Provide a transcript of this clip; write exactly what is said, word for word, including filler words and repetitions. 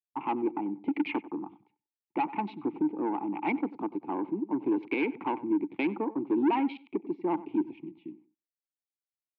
haben wir einen Ticketshop gemacht. Da kannst du für fünf Euro eine Eintrittskarte kaufen und für das Geld kaufen wir Getränke und vielleicht gibt es ja auch Käseschnittchen.